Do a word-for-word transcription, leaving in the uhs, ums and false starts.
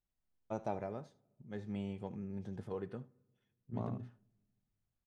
Patatas bravas es mi, mi intento favorito. Mi intento. Ma-